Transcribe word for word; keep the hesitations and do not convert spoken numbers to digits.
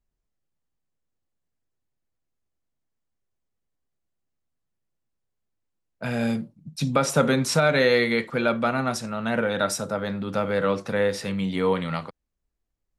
Eh, ti basta pensare che quella banana, se non erro, era stata venduta per oltre sei milioni, una cosa.